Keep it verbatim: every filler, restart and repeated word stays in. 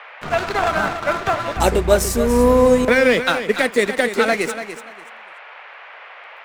అటు bus record చేయి record చేయి అలాగే